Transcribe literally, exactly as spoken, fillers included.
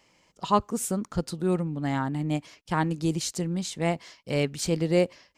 Haklısın, katılıyorum buna yani. Hani kendi geliştirmiş ve e, bir şeyleri